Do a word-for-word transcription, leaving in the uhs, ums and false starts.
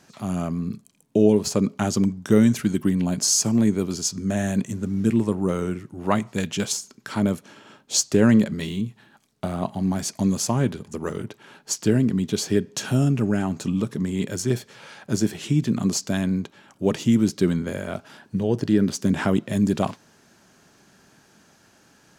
um, all of a sudden, as I'm going through the green light, suddenly there was this man in the middle of the road, right there, just kind of staring at me uh, on my on the side of the road, staring at me. Just he had turned around to look at me as if as if he didn't understand what he was doing there, nor did he understand how he ended up